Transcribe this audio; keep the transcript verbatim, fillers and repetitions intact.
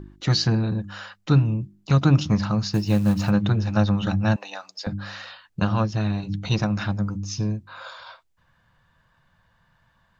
就是炖要炖挺长时间的，才能炖成那种软烂的样子，然后再配上它那个汁。